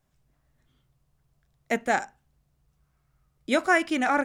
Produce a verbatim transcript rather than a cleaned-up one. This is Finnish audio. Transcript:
että joka ikinen